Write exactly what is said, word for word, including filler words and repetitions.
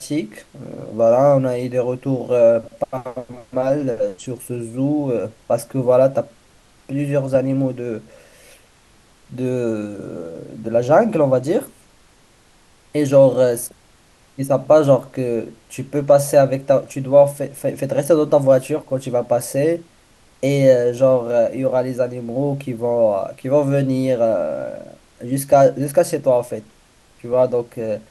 classique. Euh, voilà, on a eu des retours euh, pas mal euh, sur ce zoo euh, parce que voilà, tu as plusieurs animaux de, de, de la jungle, on va dire. Et genre, euh, ils savent pas genre que tu peux passer avec ta... Tu dois fa- fa- faire rester dans ta voiture quand tu vas passer. Et euh, genre, euh, il y aura les animaux qui vont, euh, qui vont venir euh, jusqu'à jusqu'à chez toi, en fait. Tu vois, donc, euh,